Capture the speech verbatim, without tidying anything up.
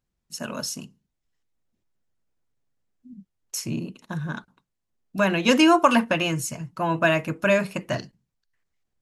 Es algo así. Sí, ajá. Bueno, yo digo por la experiencia, como para que pruebes qué tal.